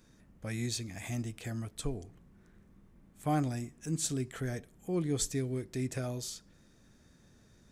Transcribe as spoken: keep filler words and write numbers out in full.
by using a handy camera tool. Finally, instantly create all your steelwork details